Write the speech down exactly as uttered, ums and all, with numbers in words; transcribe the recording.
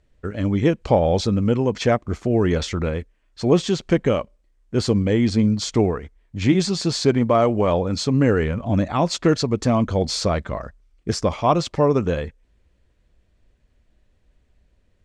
And we hit pause in the middle of chapter four yesterday. So let's just pick up this amazing story. Jesus is sitting by a well in Samaria on the outskirts of a town called Sychar. It's the hottest part of the day.